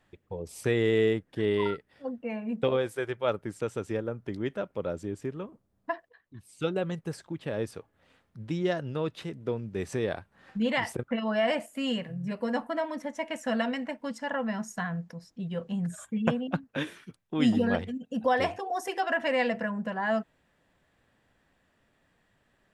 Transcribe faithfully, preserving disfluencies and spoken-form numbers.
José, que Ok. todo este tipo de artistas así a la antigüita, por así decirlo, y solamente escucha eso, día, noche, donde sea. Mira, Usted te voy a decir, yo conozco una muchacha que solamente escucha a Romeo Santos y yo, ¿en serio? Uy, Y yo, le- ¿y cuál es imagínate. tu música preferida? Le pregunto a la doctora.